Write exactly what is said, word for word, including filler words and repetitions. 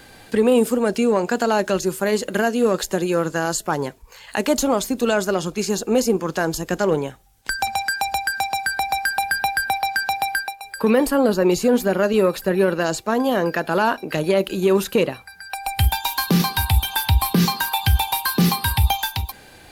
Primer informatiu en català que els ofereix Ràdio Exterior d'Espanya. Aquests són els titulars de les notícies més importants a Catalunya. Comencen les emissions de Ràdio Exterior d'Espanya en català, gallec i euskera.